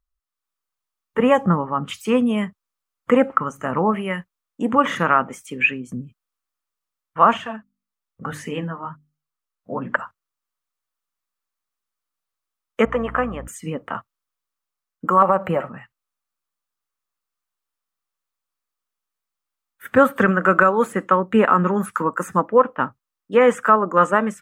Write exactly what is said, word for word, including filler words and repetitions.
Приятного вам чтения, крепкого здоровья и больше радости в жизни. Ваша Гусейнова Ольга. Это не конец света. Глава первая. В пестрой многоголосой толпе Анрунского космопорта я искала глазами